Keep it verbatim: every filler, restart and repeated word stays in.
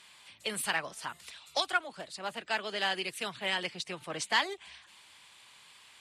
en Zaragoza. Otra mujer se va a hacer cargo de la Dirección General de Gestión Forestal.